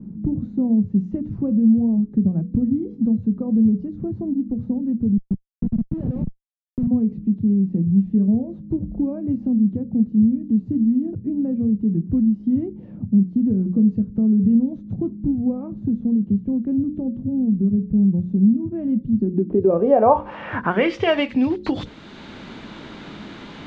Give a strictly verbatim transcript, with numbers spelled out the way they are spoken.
pour cent, c'est sept fois de moins que dans la police. Dans ce corps de métier, soixante-dix pour cent des policiers. Alors, comment expliquer cette différence? Pourquoi les syndicats continuent de séduire une majorité de policiers? Ont-ils, comme certains le dénoncent, trop de pouvoir? Ce sont les questions auxquelles nous tenterons de répondre dans ce nouvel épisode de Plaidoirie. Alors, restez avec nous pour...